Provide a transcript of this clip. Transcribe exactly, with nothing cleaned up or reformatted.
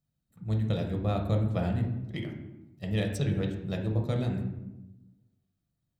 Mondjuk a legjobbá akarunk válni? Igen. Ennyire egyszerű, hogy legjobb akar lenni?